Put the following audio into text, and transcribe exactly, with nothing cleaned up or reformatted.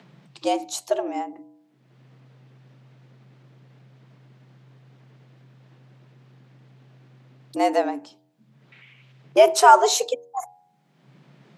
Genç çıtırım yani. Ne demek? Ya çalışı gitme.